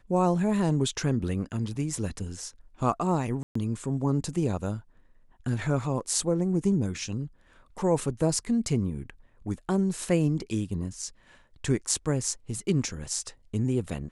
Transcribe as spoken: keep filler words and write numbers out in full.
while her hand was trembling under these letters, her eye running from one to the other, and her heart swelling with emotion, Crawford thus continued, with unfeigned eagerness, to express his interest in the event.